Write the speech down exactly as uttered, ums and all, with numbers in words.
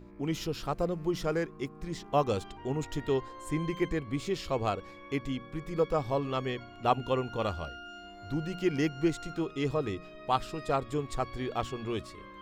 উনিশশো সাতানব্বই সালের একত্রিশ আগস্ট অনুষ্ঠিত সিন্ডিকেটের বিশেষ সভার এটি প্রীতিলতা হল নামে নামকরণ করা হয়। দুদিকে লেক বেষ্টিত এ হলে পাঁচশো চার জন ছাত্রীর আসন রয়েছে।